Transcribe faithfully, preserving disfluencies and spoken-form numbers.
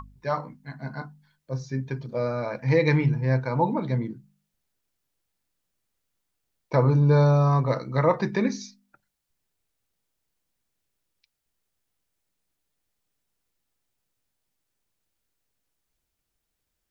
بتاع- بس انت بتبقى هي جميله، هي كمجمل جميله. طب ال- ج- جربت التنس؟